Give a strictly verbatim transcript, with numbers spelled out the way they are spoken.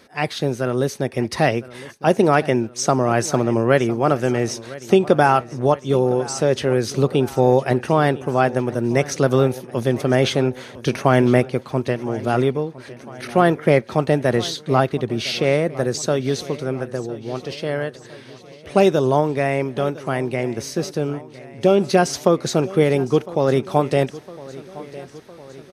actions that a listener can take, I think I can summarize some of them already. One of them is think about what your searcher is looking for and try and provide them with the next level of information to try and make your content more valuable. Try and create content that is likely to be shared, that is so useful to them that they will want to share it. Play the long game. Don't try and game the system. Don't just focus on creating good quality content.